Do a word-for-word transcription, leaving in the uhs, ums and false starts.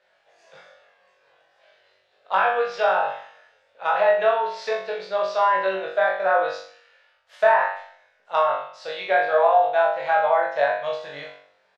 I was, uh, I had no symptoms, no signs other than the fact that I was fat. Um, so you guys are all about to have a heart attack, most of you.